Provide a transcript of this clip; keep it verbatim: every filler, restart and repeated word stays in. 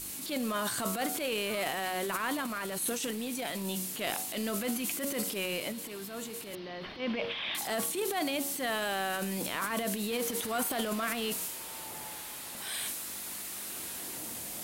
يمكن ما خبرتي العالم على السوشيال ميديا انك انه بدك تتركي انت وزوجك السابق، في بنات عربيات تواصلوا معك